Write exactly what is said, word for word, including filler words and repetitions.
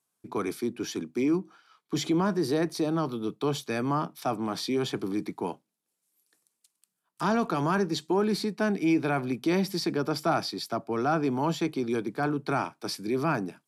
η κορυφή του Σιλπίου, που σχημάτιζε έτσι ένα οδοντοτό στέμμα θαυμασίως επιβλητικό. Άλλο καμάρι της πόλης ήταν οι υδραυλικές της εγκαταστάσεις, τα πολλά δημόσια και ιδιωτικά λουτρά, τα συντριβάνια.